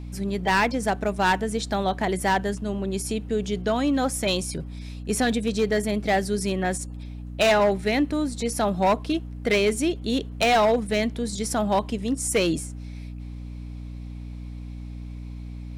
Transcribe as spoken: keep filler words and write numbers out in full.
As unidades aprovadas estão localizadas no município de Dom Inocêncio e são divididas entre as usinas Eol Ventos de São Roque treze e Eol Ventos de São Roque vinte e seis.